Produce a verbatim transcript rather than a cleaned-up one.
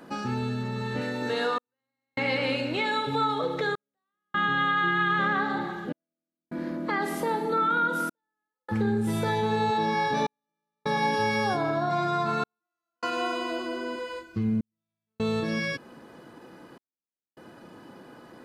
Meu bem, eu vou cantar essa nossa canção.